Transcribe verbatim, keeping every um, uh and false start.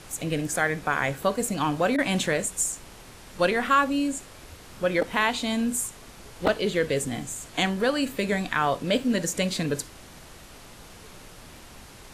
and getting started by focusing on what are your interests, what are your hobbies, what are your passions, what is your business, and really figuring out, making the distinction between